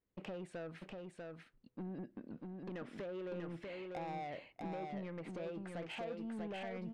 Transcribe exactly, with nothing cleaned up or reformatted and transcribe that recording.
a case of a case of you know failing, you know, failing uh, uh, making your mistakes. Making your like mistakes. How do you like learn